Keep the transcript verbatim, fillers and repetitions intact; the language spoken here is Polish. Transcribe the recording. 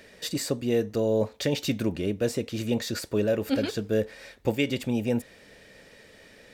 Szli sobie do części drugiej, bez jakichś większych spoilerów, mhm. tak żeby powiedzieć mniej więcej